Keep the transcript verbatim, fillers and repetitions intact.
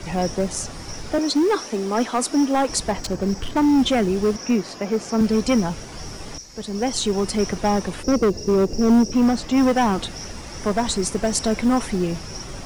heard this. There is nothing my husband likes better than plum jelly with goose for his Sunday dinner. But unless you will take a bag of feathers for your pins, he must do without, for that is the best I can offer you.